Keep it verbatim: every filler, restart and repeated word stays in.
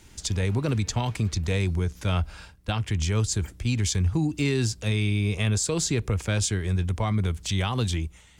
Today, we're going to be talking today with uh, Doctor Joseph Peterson, who is a an associate professor in the Department of Geology